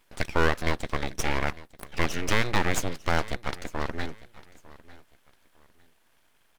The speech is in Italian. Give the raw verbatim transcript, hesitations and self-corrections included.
per l'atletica leggera, raggiungendo risultati particolarmente